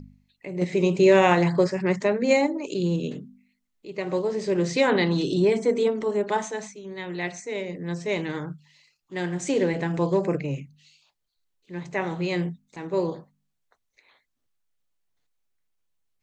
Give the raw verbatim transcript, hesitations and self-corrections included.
En definitiva, las cosas no están bien y, y tampoco se solucionan. Y, y este tiempo que pasa sin hablarse, no sé, no, no nos sirve tampoco porque no estamos bien tampoco.